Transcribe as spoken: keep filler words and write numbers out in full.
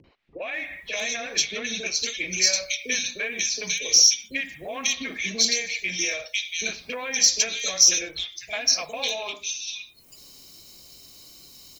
Why China is doing this to India is very simple. It wants to humiliate India, destroy its self-confidence, and above all,